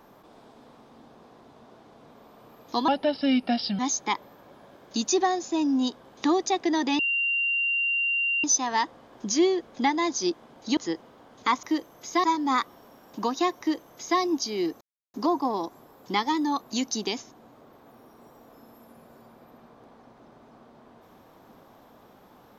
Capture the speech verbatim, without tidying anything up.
お待たせいたしました。いちばん線に到着の電車はじゅうしちじよん分、浅草山ごひゃくさんじゅうごごう長野行きです。